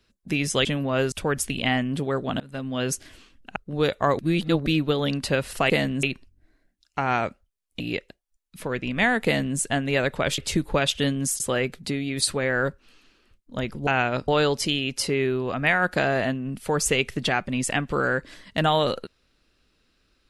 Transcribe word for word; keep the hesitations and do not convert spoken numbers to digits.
these like was towards the end where one of them was, are we be willing to fight and uh for the Americans? And the other question, two questions, like, do you swear like uh, loyalty to America and forsake the Japanese emperor? And all